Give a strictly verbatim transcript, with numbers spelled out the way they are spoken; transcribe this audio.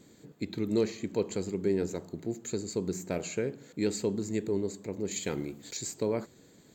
i trudności podczas robienia zakupów przez osoby starsze i osoby z niepełnosprawnościami przy stołach.